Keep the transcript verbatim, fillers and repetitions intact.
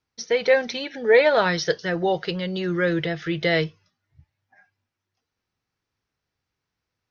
They don't even realize that they're walking a new road every day.